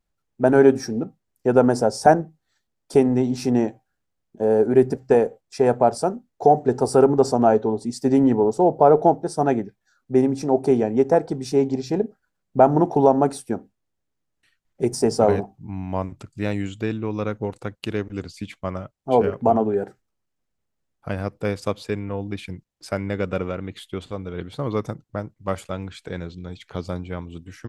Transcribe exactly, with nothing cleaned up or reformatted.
Ben öyle düşündüm. Ya da mesela sen kendi işini e, üretip de şey yaparsan, komple tasarımı da sana ait olursa, istediğin gibi olursa, o para komple sana gelir. Benim için okey yani. Yeter ki bir şeye girişelim. Ben bunu kullanmak istiyorum. Etsy Gayet hesabını. mantıklı. Yani yüzde elli olarak ortak girebiliriz. Hiç bana şey Olur. Bana yapma. da uyar. Hani hatta hesap senin olduğu için sen ne kadar vermek istiyorsan da verebilirsin ama zaten ben başlangıçta en azından hiç kazanacağımızı düşünmüyorum.